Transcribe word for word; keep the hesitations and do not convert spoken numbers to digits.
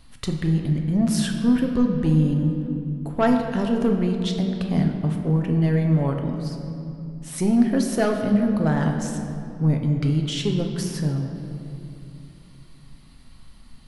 to be an inscrutable being quite out of the reach and ken of ordinary mortals, seeing herself in her glass, where indeed she looks so.